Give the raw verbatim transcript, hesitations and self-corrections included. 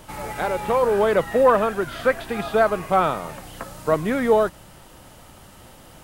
at a total weight of four hundred sixty-seven pounds. From New York,